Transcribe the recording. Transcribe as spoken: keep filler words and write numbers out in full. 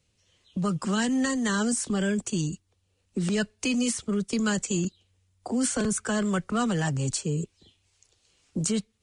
ભગવાનના નામ સ્મરણથી વ્યક્તિની સ્મૃતિમાંથી કુસંસ્કાર મટવા લાગે છે. જે